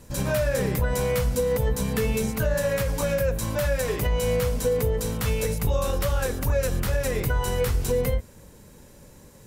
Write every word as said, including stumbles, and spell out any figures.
Stay with me, stay with me, explore life with me.